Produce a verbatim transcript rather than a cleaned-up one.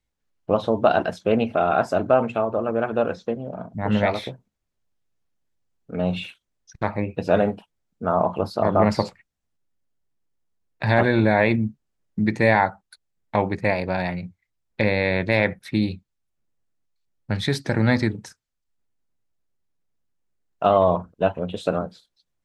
خلاص هو بقى الاسباني، فاسال بقى، مش هقعد اقول لك بيلعب في الدوري الاسباني يا عم واخش على طول. ماشي. ماشي. صحيح. اسال انت. لا خلاص اقعد ربنا اعطس. ستر. هل حط. اللعيب بتاعك أو بتاعي بقى يعني آه لعب في مانشستر يونايتد؟ اه لا، في مانشستر يونايتد.